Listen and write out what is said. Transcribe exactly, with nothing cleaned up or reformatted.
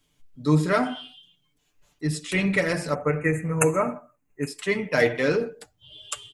दूसरा स्ट्रिंग का S upper case में होगा, स्ट्रिंग टाइटल